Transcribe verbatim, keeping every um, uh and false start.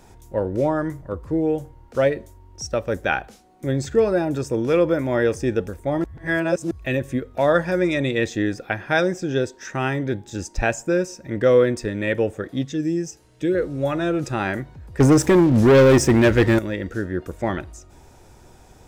or warm or cool, bright, stuff like that. When you scroll down just a little bit more, you'll see the performance appearance. And if you are having any issues, I highly suggest trying to just test this and go into enable for each of these. Do it one at a time, because this can really significantly improve your performance.